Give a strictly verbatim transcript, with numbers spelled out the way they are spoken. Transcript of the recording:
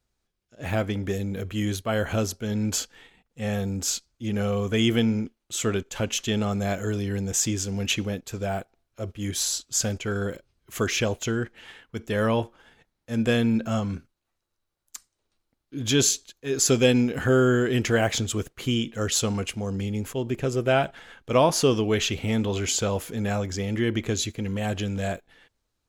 having been abused by her husband. And, you know, they even sort of touched in on that earlier in the season when she went to that abuse center for shelter with Daryl. And then, um, just so then her interactions with Pete are so much more meaningful because of that, but also the way she handles herself in Alexandria, because you can imagine that